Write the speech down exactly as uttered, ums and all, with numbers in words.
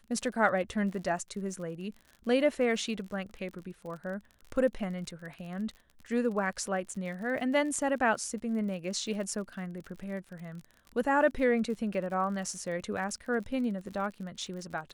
Mister Cartwright turned the desk to his lady, laid a fair sheet of blank paper before her, put a pen into her hand, drew the wax lights near her, and then set about sipping the negus she had so kindly prepared for him, without appearing to think it at all necessary to ask her opinion of the document she was about